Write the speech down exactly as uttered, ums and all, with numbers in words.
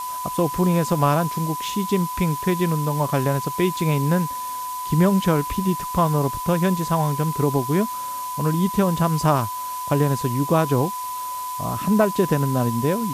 앞서 오프닝에서 말한 중국 시진핑 퇴진운동과 관련해서 베이징에 있는 김영철 피디 특파원으로부터 현지 상황 좀 들어보고요. 오늘 이태원 참사 관련해서 유가족 한 달째 되는 날인데요.